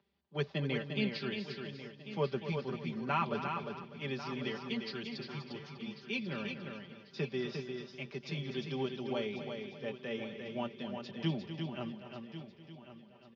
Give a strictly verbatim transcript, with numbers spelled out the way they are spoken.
within their interest for the people to be knowledgeable. It is in their interest to people to be ignorant to this and continue to do it the way that they want them to do. Um, um,